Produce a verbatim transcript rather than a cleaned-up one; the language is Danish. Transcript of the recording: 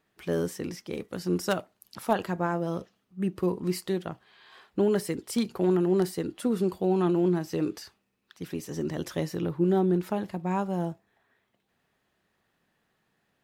pladeselskab, og sådan, så folk har bare været, vi på, vi støtter. Nogen har sendt ti kroner, nogen har sendt tusind kroner, nogen har sendt, de fleste har sendt halvtreds eller hundrede, men folk har bare været